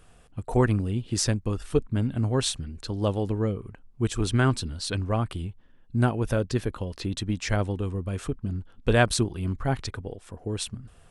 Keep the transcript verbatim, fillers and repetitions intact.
Accordingly, he sent both footmen and horsemen to level the road, which was mountainous and rocky, not without difficulty to be travelled over by footmen, but absolutely impracticable for horsemen.